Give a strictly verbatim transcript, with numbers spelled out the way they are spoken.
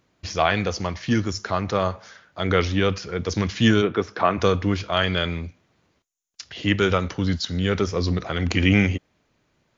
sein, dass man viel riskanter engagiert, dass man viel riskanter durch einen Hebel dann positioniert ist, also mit einem geringen Hebel